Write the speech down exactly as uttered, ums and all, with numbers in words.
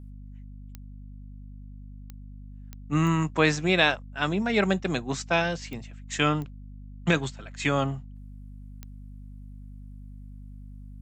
Mm, pues mira, a mí mayormente me gusta ciencia ficción, me gusta la acción,